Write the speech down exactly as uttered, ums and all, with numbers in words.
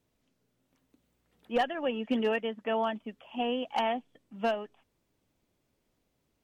The other way you can do it is go on to K S Votes